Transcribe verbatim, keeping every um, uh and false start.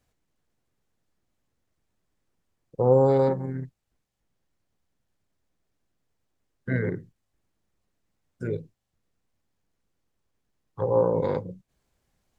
哦，嗯，是，哦，